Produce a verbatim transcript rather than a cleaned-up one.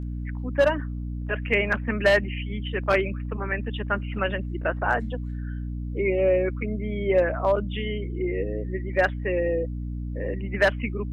discutere, perché in assemblea è difficile, poi in questo momento c'è tantissima gente di passaggio, e quindi eh, oggi eh, le diverse, eh, i diversi gruppi